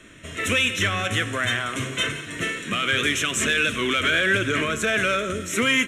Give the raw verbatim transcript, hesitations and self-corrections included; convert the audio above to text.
Sweet Georgia Brown, ma belle chancelle pour la belle demoiselle. Sweet